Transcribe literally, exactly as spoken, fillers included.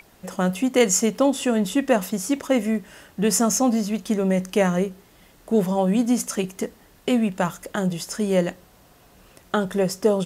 quatre-vingt-huit, elle s'étend sur une superficie prévue de cinq cent dix-huit kilomètres carrés, couvrant huit districts et huit parcs industriels. Un cluster